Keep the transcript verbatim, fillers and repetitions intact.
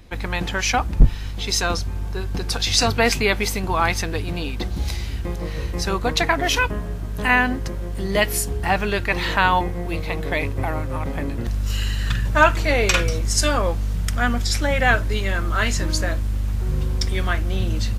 Recommend her shop. She sells the, the t she sells basically every single item that you need. So go check out her shop and let's have a look at how we can create our own art pendant. Okay, so um, I've just laid out the um, items that you might need